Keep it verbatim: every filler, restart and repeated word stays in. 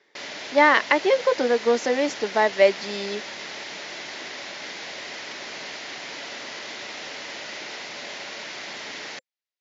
Yeah, I didn't go to the groceries to buy veggie.